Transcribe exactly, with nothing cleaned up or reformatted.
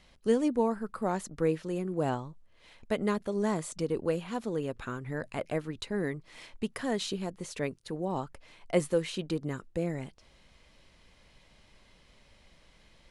Lily bore her cross bravely and well, but not the less did it weigh heavily upon her at every turn, because she had the strength to walk as though she did not bear it.